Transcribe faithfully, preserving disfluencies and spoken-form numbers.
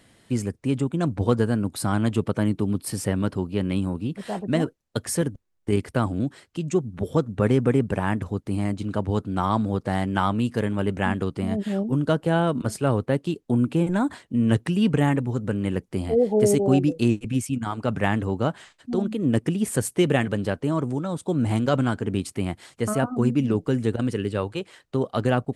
चीज़ लगती है जो कि ना बहुत ज़्यादा नुकसान है, जो पता नहीं तुम मुझसे सहमत होगी या नहीं होगी। बता मैं बता। अक्सर देखता हूँ कि जो बहुत बड़े बड़े ब्रांड होते हैं, जिनका बहुत नाम होता है, नामीकरण वाले ब्रांड होते हैं, हम्म। उनका क्या मसला होता है कि उनके ना नकली ब्रांड बहुत बनने लगते हैं। ओहो। जैसे कोई भी एबीसी नाम का ब्रांड होगा, तो हम्म, उनके नकली सस्ते ब्रांड बन जाते हैं और वो ना उसको महंगा बनाकर बेचते हैं। जैसे आप हाँ। कोई भी लोकल जगह में चले जाओगे, तो अगर आपको